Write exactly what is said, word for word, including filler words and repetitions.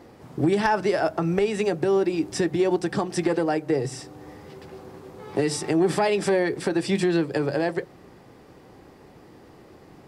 we have the uh, amazing ability to be able to come together like this. It's, and we're fighting for, for the futures of, of, of every...